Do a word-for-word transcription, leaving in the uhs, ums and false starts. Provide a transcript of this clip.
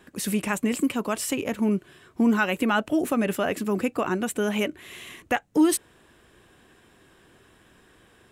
Sofie Carsten Nielsen kan jo godt se, at hun, hun har rigtig meget brug for Mette Frederiksen, for hun kan ikke gå andre steder hen. Der ud